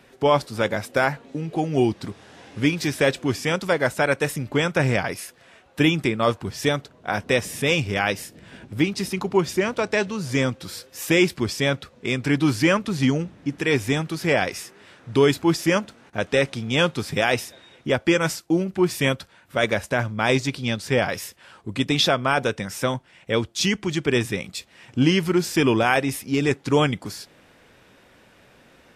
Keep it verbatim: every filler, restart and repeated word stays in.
dispostos a gastar um com o outro. vinte e sete por cento vai gastar até cinquenta reais, trinta e nove por cento até cem reais, vinte e cinco por cento até duzentos, seis por cento entre duzentos e um e trezentos reais, dois por cento até quinhentos reais e apenas um por cento vai gastar mais de quinhentos reais. O que tem chamado a atenção é o tipo de presente: livros, celulares e eletrônicos.